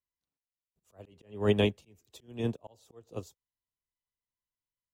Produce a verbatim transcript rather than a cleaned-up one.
Friday, January nineteenth, tune in to all sorts of